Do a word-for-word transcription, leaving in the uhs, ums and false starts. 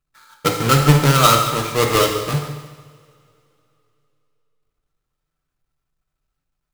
بس الناس ممكن هنا عكس مشروع دلوقتي صح؟